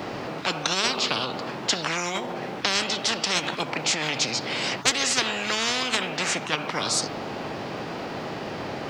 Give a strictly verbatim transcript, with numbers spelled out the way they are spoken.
a girl child to grow and to take opportunities. It is a long and difficult process.